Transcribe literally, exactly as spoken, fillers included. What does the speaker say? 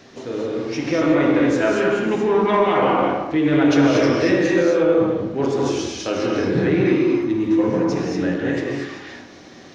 Și chiar mă interesează, sunt lucruri normale. Fiind în același județ, vor să-și ajute între ei din informațiile mele.